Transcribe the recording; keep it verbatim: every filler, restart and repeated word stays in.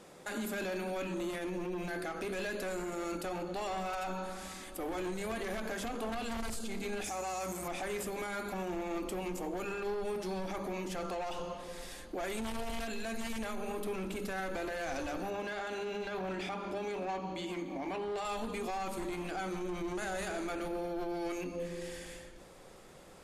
فلنولينك قبلة ترضاها فول وجهك شطر المسجد الحرام وحيث ما كنتم فولوا وجوهكم شطره وإن الذين أوتوا الكتاب ليعلمون أنه الحق من ربهم وما الله بغافل عما يعملون